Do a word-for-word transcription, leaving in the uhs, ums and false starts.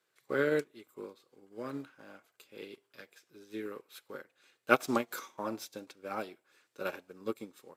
squared equals one half k x zero squared. That's my constant value that I had been looking for.